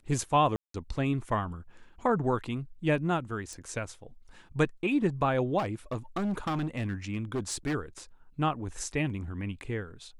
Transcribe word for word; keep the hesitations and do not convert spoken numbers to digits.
His father was a plain farmer, hard-working, yet not very successful, but aided by a wife of uncommon energy and good spirits, notwithstanding her many cares.